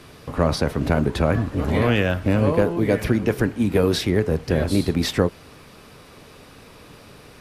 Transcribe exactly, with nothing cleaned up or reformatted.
across that from time to time. You know? Oh yeah. Yeah, we got we got three different egos here that uh, yes. need to be stroked.